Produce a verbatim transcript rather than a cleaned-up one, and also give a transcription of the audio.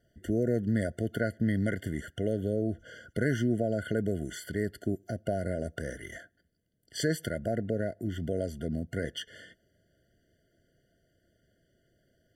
pôrodmi a potratmi mŕtvych plodov, prežúvala chlebovú striedku a párala périe. Sestra Barbora už bola z domu preč.